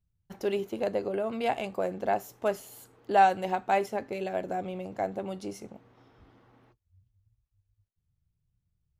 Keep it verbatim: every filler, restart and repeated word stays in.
turísticas de Colombia encuentras pues la bandeja paisa, que la verdad a mí me encanta muchísimo.